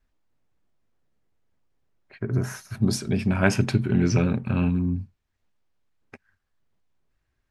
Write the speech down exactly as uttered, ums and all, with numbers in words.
Okay, das, das müsste nicht ein heißer Tipp irgendwie sein. Ähm,